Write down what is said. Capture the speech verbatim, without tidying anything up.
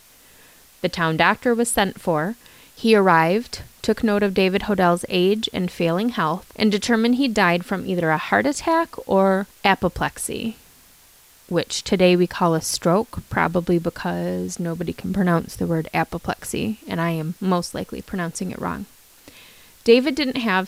The town doctor was sent for. He arrived, took note of David Hodell's age and failing health, and determined he died from either a heart attack or apoplexy, which today we call a stroke, probably because nobody can pronounce the word apoplexy, and I am most likely pronouncing it wrong. David didn't have